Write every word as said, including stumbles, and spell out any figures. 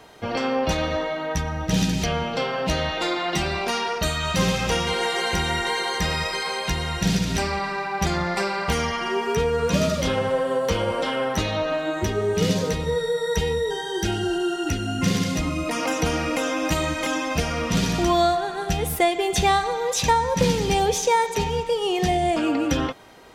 我在边悄悄地流下几滴泪，